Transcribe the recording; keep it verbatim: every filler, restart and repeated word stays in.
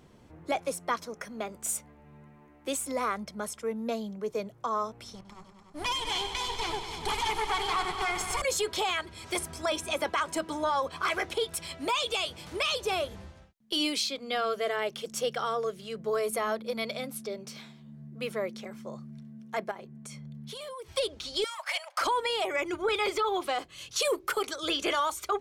Let this battle commence. This land must remain within our people. Mayday! Mayday! Get everybody out of there as soon as you can! This place is about to blow! I repeat, Mayday! Mayday! You should know that I could take all of you boys out in an instant. Be very careful. I bite. You think you can come here and win us over? You couldn't lead an arse to